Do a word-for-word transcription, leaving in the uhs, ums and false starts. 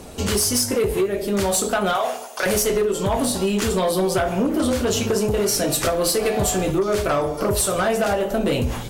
e de se inscrever aqui no nosso canal para receber os novos vídeos. Nós vamos dar muitas outras dicas interessantes para você que é consumidor, para profissionais da área também.